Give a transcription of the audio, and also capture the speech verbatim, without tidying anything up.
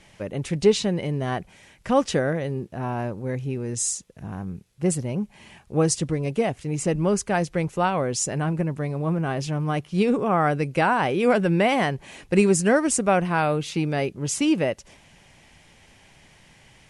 And tradition in that culture, and uh, where he was um, visiting, was to bring a gift. And he said, most guys bring flowers, and I'm going to bring a womanizer. I'm like, you are the guy. You are the man. But he was nervous about how she might receive it.